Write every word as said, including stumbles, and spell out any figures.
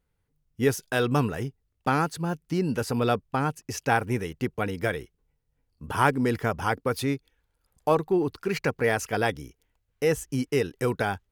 यस एल्बमलाई पाँचमा तिन दशमलव पाँच स्टार दिँदै टिप्पणी गरे, भाग मिल्खा भागपछि अर्को उत्कृष्ट प्रयासका लागि एस ई एल एउटा